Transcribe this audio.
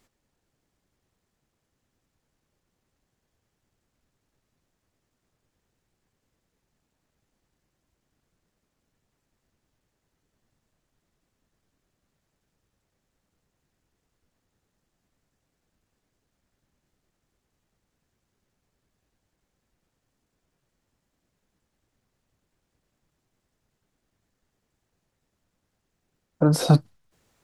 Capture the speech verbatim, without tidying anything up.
Das hat